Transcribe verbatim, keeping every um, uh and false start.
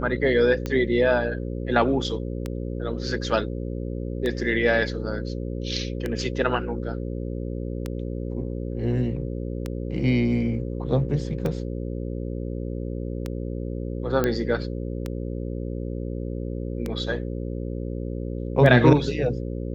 marica, yo destruiría el abuso, el abuso sexual. Destruiría eso, ¿sabes? Que no existiera más nunca. Eh, ¿Y cosas físicas? Cosas físicas. No sé. ¿O qué Veracruz. querrías?